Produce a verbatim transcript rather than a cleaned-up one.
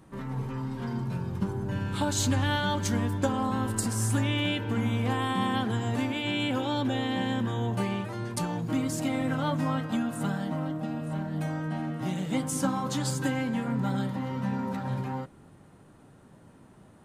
Hush now, drift off to sleep, reality or memory. Don't be scared of what you find. Yeah, it's all just in your mind.